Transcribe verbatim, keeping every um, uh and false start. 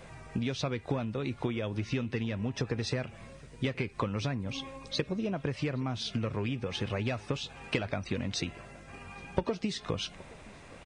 Dios sabe cuándo, y cuya audición tenía mucho que desear, ya que, con los años, se podían apreciar más los ruidos y rayazos que la canción en sí. Pocos discos